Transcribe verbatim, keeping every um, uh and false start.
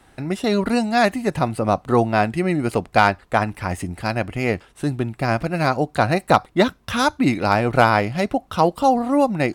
มันไม่ใช่เรื่องง่ายที่จะทำสำหรับโรงงานที่ไม่มีประสบการณ์การขายสินค้าในประเทศซึ่งเป็นการพัฒนาโอกาสให้กับยักษ์ค้าปลีกหลายรายให้พวกเขาเข้าร่วมใน